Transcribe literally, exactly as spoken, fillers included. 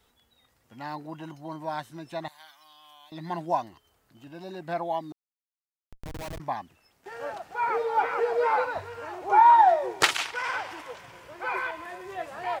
Penang udel pun vas na cana leman huang. Jadi le berwam wadam bam.